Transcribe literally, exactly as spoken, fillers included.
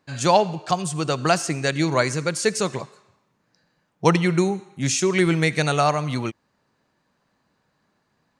job comes with a blessing that you rise up at six o'clock. What do you do? You surely will make an alarm. You will